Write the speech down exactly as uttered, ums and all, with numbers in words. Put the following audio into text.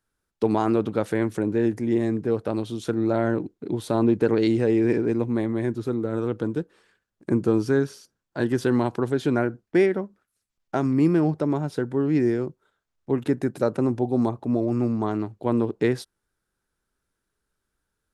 tomando tu café enfrente del cliente o estando en su celular usando y te reís ahí de, de los memes en tu celular de repente. Entonces hay que ser más profesional, pero a mí me gusta más hacer por video porque te tratan un poco más como un humano. Cuando es